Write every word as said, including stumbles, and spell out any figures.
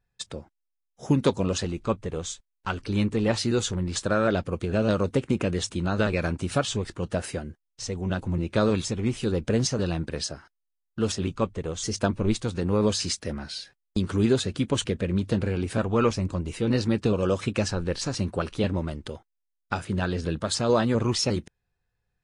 Esto, junto con los helicópteros, al cliente le ha sido suministrada la propiedad aerotécnica destinada a garantizar su explotación, según ha comunicado el servicio de prensa de la empresa. Los helicópteros están provistos de nuevos sistemas, incluidos equipos que permiten realizar vuelos en condiciones meteorológicas adversas en cualquier momento. A finales del pasado año Rusia y